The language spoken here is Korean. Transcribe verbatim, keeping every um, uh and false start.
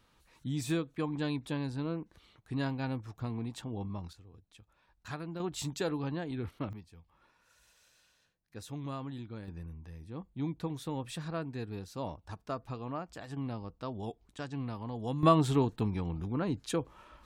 이수혁 병장 입장에서는 그냥 가는 북한군이 참 원망스러웠죠. 가는다고 진짜로 가냐? 이런 마음이죠. 그러니까 속마음을 읽어야 되는데, 그죠? 융통성 없이 하란 대로 해서 답답하거나 짜증나거나, 짜증나거나 원망스러웠던 경우 누구나 있죠.